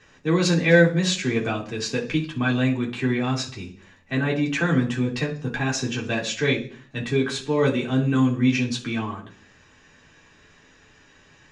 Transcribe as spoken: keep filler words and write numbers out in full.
There was an air of mystery about this that piqued my languid curiosity, and I determined to attempt the passage of that strait and to explore the unknown regions beyond.